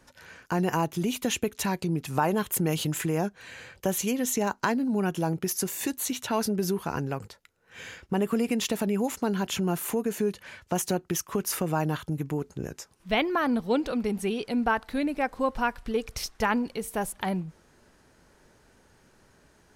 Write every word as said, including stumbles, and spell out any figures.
Eine Art Lichterspektakel mit Weihnachtsmärchen-Flair, das jedes Jahr einen Monat lang bis zu vierzigtausend Besucher anlockt. Meine Kollegin Stefanie Hofmann hat schon mal vorgefühlt, was dort bis kurz vor Weihnachten geboten wird. Wenn man rund um den See im Bad Königer Kurpark blickt, dann ist das ein